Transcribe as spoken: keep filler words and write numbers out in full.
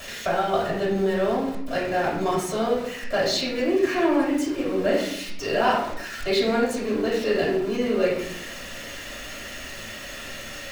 felt in the middle, like that muscle, that she really kind of wanted to be lifted up. Like she wanted to be lifted and really like